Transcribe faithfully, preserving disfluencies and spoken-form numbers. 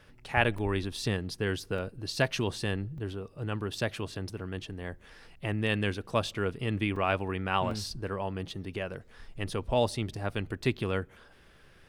categories of sins. There's the the sexual sin. There's a, a number of sexual sins that are mentioned there. And then there's a cluster of envy, rivalry, malice mm. that are all mentioned together. And so Paul seems to have in particular